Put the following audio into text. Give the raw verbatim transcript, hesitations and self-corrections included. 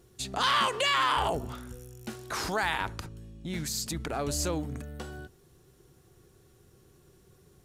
Oh no! Crap! You stupid, I was so